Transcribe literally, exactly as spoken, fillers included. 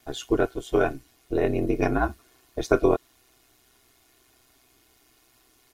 eskuratu zuen lehen indigena estatu bat.